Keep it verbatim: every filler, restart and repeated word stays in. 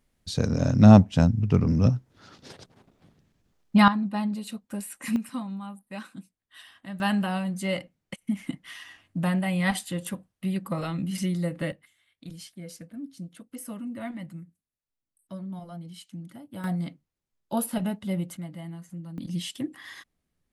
Mesela ne yapacaksın bu durumda? Yani bence çok da sıkıntı olmaz ya. E, Ben daha önce benden yaşça çok büyük olan biriyle de ilişki yaşadığım için çok bir sorun görmedim onunla olan ilişkimde. Yani o sebeple bitmedi en azından ilişkim.